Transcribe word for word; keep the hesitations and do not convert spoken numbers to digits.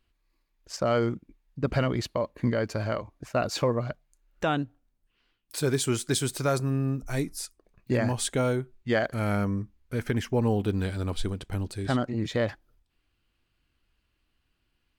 So the penalty spot can go to hell, if that's all right. Done. So this was this was two thousand eight. Yeah. Moscow. Yeah. Um, they finished one all, didn't it? And then obviously went to penalties. Penalties, yeah.